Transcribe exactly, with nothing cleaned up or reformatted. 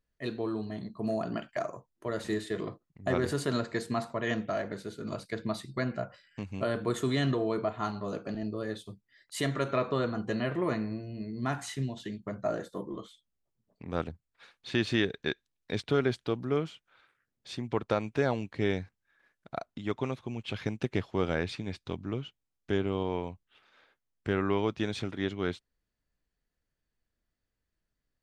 el volumen cómo va el mercado, por así decirlo. Hay Vale. veces en las que es más cuarenta, hay veces en las que es más cincuenta. Ujú. Eh, voy subiendo o voy bajando dependiendo de eso. Siempre trato de mantenerlo en máximo cincuenta de stop loss. Vale. Sí, sí. eh, Esto del stop loss es importante, aunque ah, yo conozco mucha gente que juega, eh, sin stop loss, pero, pero luego tienes el riesgo de